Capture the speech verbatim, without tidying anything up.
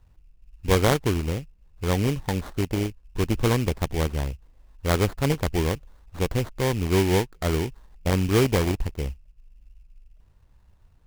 বজাৰ কৰিলে ৰঙীন সংস্কৃতিৰ প্ৰতিফলন দেখা পোৱা যায়। ৰাজস্থানী কাপোৰত যথেষ্ট মিৰৰৱৰ্ক আৰু এমব্ৰইডাৰী থাকে।